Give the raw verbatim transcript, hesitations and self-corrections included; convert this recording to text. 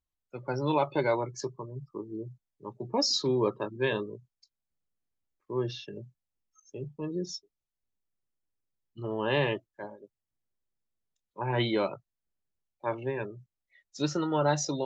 Tô quase indo lá pegar agora que você comentou, viu? Não é culpa sua, tá vendo? Poxa, sem condição. Não é, cara? Aí, ó, tá vendo? Se você não morasse